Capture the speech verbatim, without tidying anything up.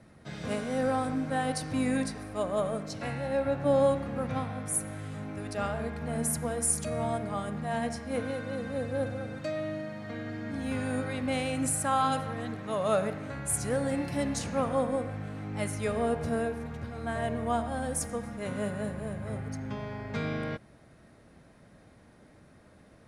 There on that beautiful, terrible cross, though darkness was strong on that hill, you remain sovereign, Lord, still in control, as your perfect plan was fulfilled.